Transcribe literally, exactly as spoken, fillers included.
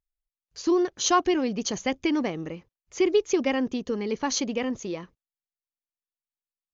S U N, sciopero il diciassette novembre. Servizio garantito nelle fasce di garanzia.